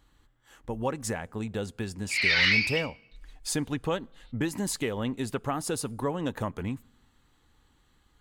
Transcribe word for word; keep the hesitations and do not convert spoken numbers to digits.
But what exactly does business scaling entail? Simply put, business scaling is the process of growing a company